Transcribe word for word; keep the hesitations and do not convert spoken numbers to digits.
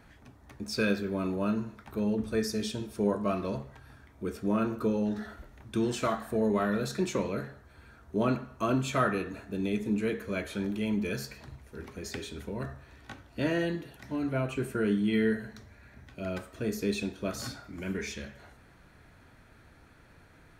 It says we won one gold PlayStation four bundle with one gold DualShock four wireless controller, one Uncharted, the Nathan Drake Collection game disc for PlayStation four, and one voucher for a year of PlayStation Plus membership.